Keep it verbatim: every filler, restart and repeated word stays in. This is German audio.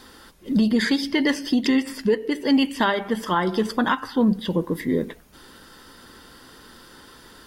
Die Geschichte des Titels wird bis in die Zeit des Reiches von Aksum zurückgeführt.